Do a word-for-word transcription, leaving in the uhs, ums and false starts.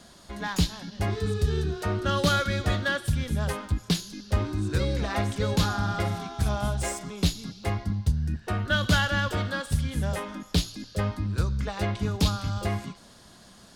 No worry, we not skinner. Look like you want to cost me. No bother, we not skinner. Look like you want.